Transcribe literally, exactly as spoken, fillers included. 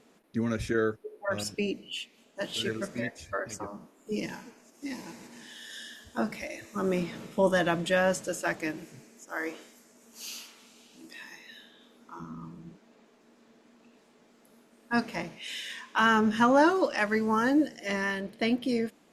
you want to share her um, speech that she prepared for us all? Yeah, yeah. Okay, let me pull that up just a second. Sorry. Okay. Um, okay. Um, hello, everyone, and thank you